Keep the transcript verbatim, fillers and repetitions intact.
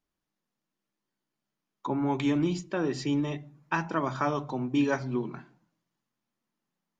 Como guionista de cine ha trabajado con Bigas Luna.